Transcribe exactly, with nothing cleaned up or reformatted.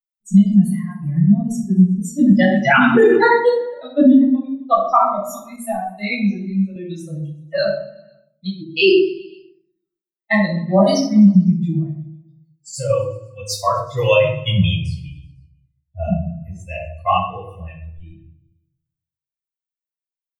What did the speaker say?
It's making us happier. I know this is, this has been a dead down. But you know, we talk about so many sad things and things that are just like, ugh, make you ache. And then what is bringing you joy? So, what sparked joy in me this week uh, is that Chronicle of Philanthropy